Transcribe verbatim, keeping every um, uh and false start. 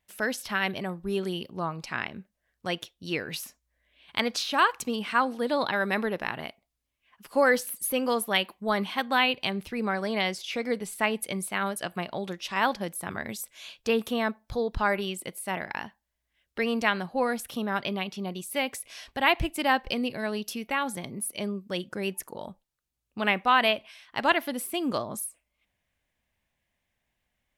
First time in a really long time, like years. And it shocked me how little I remembered about it. Of course, singles like One Headlight and Three Marlenas triggered the sights and sounds of my older childhood summers, day camp, pool parties, et cetera. Bringing Down the Horse came out in nineteen ninety-six, but I picked it up in the early two thousands in late grade school. When I bought it, I bought it for the singles.